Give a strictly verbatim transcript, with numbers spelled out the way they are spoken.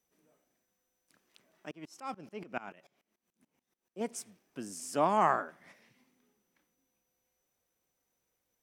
Like, if you stop and think about it, it's bizarre.